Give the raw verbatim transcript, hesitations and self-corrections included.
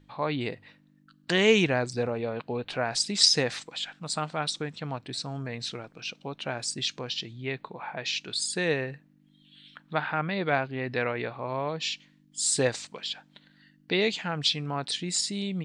های غیر از ذرایع قطر اصلیش صفر باشن. مثلا فرض کنید که ماتریسمون به این صورت باشه، قطر اصلیش باشه یک و هشت و سه و همه بقیه درایه هاش صفر باشن. به یک همچین ماتریسی